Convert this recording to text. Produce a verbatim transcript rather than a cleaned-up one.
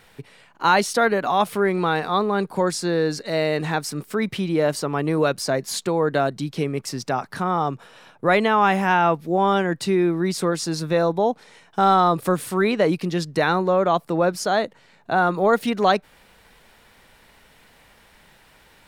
I started offering my online courses and have some free P D Fs on my new website, store dot d k mixes dot com. Right now I have one or two resources available um, for free that you can just download off the website. Um, or if you'd like